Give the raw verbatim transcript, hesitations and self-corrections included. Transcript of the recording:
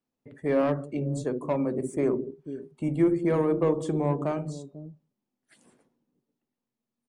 appeared in the comedy film. Did you hear about the Morgans?